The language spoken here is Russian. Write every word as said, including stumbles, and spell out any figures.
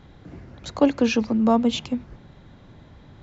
сколько живут бабочки